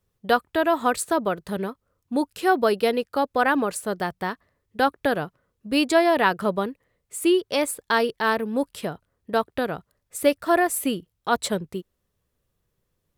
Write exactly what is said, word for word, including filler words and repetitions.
Doctor Harshvardhan, ମୁଖ୍ୟ ବୈଜ୍ଞାନିକ ପରାମର୍ଶଦାତା ଡକ୍ଟର ବିଜୟ ରାଘବନ୍, ସିଏସ୍ଆଇଆର୍ ମୁଖ୍ୟ ଡକ୍ଟର ଶେଖର ସି ଅଛନ୍ତି ।